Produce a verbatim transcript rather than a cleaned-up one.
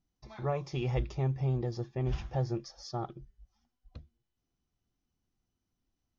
Ryti had campaigned as a Finnish peasant's son.